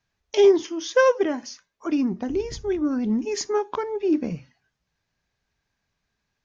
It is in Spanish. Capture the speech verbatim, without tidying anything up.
En sus obras, orientalismo y modernismo convive.